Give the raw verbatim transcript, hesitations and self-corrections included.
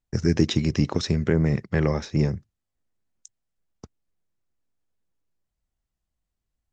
Desde chiquitico siempre me, me lo hacían.